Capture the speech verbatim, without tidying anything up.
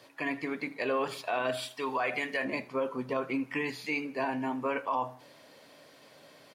Connectivity allows us to widen the network without increasing the number of